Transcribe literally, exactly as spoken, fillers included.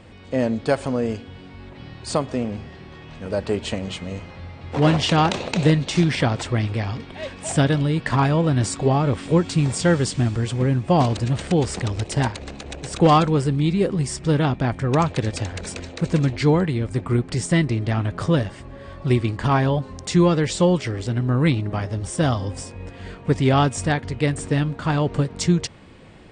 And definitely something, you know, that day changed me. One shot, then two shots rang out. Suddenly, Kyle and a squad of fourteen service members were involved in a full-scale attack. The squad was immediately split up after rocket attacks, with the majority of the group descending down a cliff, leaving Kyle, two other soldiers, and a Marine by themselves. With the odds stacked against them, Kyle put two